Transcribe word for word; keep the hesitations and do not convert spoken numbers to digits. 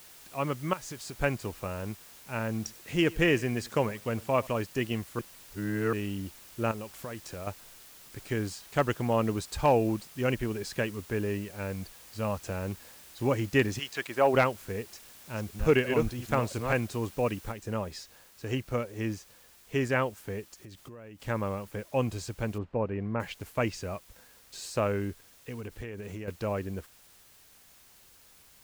I'm a massive Serpentor fan, and he appears in this comic when Firefly's digging through the landlocked freighter, because Cabra Commander was told the only people that escaped were Billy and Zartan. So what he did is he took his old outfit and no, put it on. He found Serpentor's body packed in ice. So he put his his outfit, his grey camo outfit, onto Serpentor's body and mashed the face up, so it would appear that he had died in the